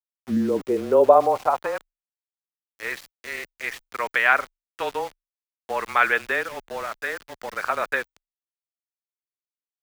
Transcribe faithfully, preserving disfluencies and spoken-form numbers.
lo que no vamos a hacer es eh, estropear todo por malvender o por hacer o por dejar de hacer.